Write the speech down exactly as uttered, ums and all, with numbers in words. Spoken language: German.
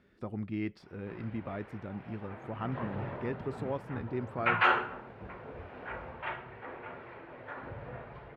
darum geht, inwieweit sie dann ihre vorhandenen Geldressourcen in dem Fall